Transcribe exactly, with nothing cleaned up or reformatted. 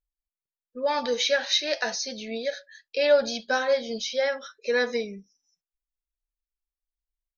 Loin de chercher à séduire, Élodie parlait d'une fièvre qu'elle avait eue.